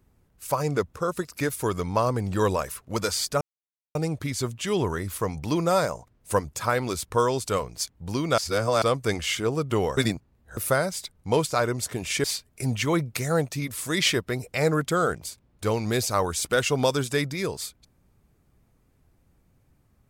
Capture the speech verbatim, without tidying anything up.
Find the perfect gift for the mom in your life with a stunning piece of jewelry from Blue Nile. From timeless pearl stones, Blue Nile has something she'll adore. Fast, most items can ship. Enjoy guaranteed free shipping and returns. Don't miss our special Mother's Day deals.